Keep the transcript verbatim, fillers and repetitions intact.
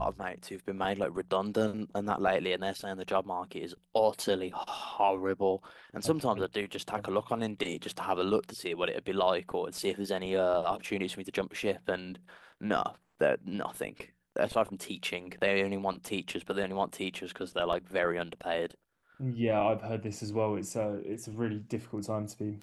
of mates who've been made like redundant and that lately, and they're saying the job market is utterly horrible. And sometimes I do just take a look on Indeed just to have a look to see what it'd be like, or see if there's any uh, opportunities for me to jump ship. And no, they're nothing. Aside from teaching, they only want teachers, but they only want teachers because they're like very underpaid. Yeah, I've heard this as well. It's a it's a really difficult time to be